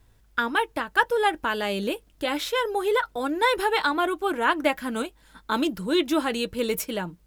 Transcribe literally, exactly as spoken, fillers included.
আমার টাকা তোলার পালা এলে ক্যাশিয়ার মহিলা অন্যায়ভাবে আমার ওপর রাগ দেখানোয় আমি ধৈর্য হারিয়ে ফেলেছিলাম।